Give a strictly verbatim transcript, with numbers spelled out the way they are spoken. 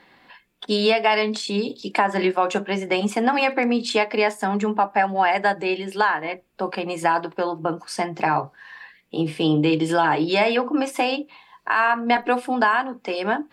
que ia garantir que, caso ele volte à presidência, não ia permitir a criação de um papel moeda deles lá, né? Tokenizado pelo Banco Central, enfim, deles lá. E aí eu comecei a me aprofundar no tema